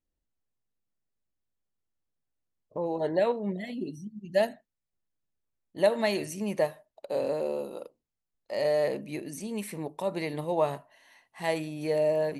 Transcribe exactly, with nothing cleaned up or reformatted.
هو لو ما يؤذيني ده لو ما يؤذيني ده آآ آآ بيؤذيني في مقابل إن هو هي